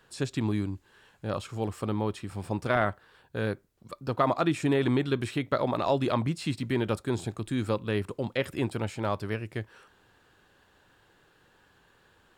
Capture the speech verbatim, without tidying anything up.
zestien miljoen uh, als gevolg van de motie van Van Tra. Uh, er kwamen additionele middelen beschikbaar om aan al die ambities die binnen dat kunst- en cultuurveld leefden, om echt internationaal te werken.